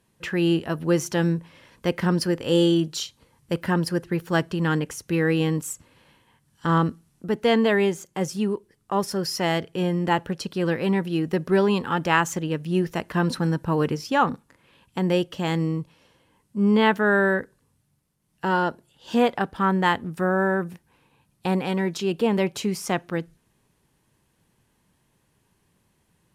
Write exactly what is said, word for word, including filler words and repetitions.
tree of wisdom that comes with age, that comes with reflecting on experience. Um, but then there is, as you also said in that particular interview, the brilliant audacity of youth that comes when the poet is young. And they can never uh, hit upon that verve and energy. Again, they're two separate